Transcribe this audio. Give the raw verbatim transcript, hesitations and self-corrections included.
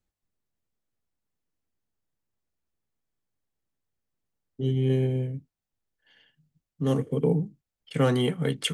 えー、なるほど。キラに愛着